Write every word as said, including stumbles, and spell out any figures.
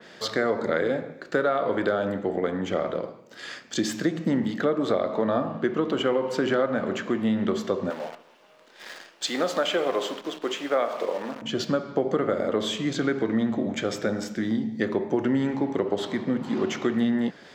kraje, která o vydání povolení žádala. Při striktním výkladu zákona by proto žalobce žádné odškodnění dostat nemohl. Přínos našeho rozsudku spočívá v tom, že jsme poprvé rozšířili podmínku účastenství jako podmínku pro poskytnutí odškodnění